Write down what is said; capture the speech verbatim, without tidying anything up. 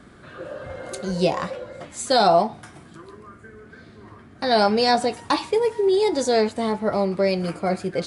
Yeah. So, I don't know, Mia, I was like, I feel like Mia deserves to have her own brand new car seat that